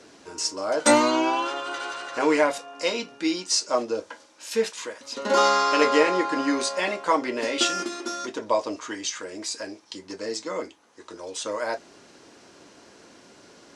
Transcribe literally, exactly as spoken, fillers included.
then slide, and we have eight beats on the fifth fret. And again, you can use any combination with the bottom three strings and keep the bass going. You can also add